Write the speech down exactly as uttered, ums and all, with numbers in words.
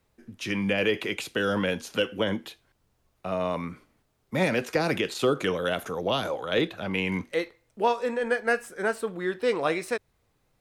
genetic experiments that went, um, man, it's got to get circular after a while, right? I mean, it. Well, and, and that's and that's the weird thing. Like I said,